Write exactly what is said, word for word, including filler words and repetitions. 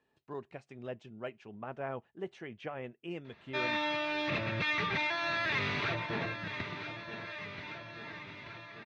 broadcasting legend Rachel Maddow, literary giant Ian McEwan.